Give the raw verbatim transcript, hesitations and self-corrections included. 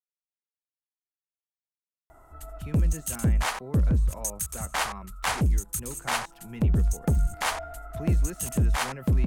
human design for us all dot com to get your no-cost mini report. Please listen to this wonderfully